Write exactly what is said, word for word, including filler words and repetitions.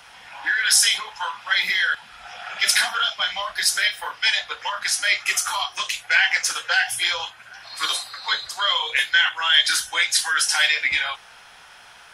You're going to see Hooper right here. Gets covered up by Marcus Maye for a minute, but Marcus Maye gets caught looking back into the backfield for the quick throw, and Matt Ryan just waits for his tight end to get open.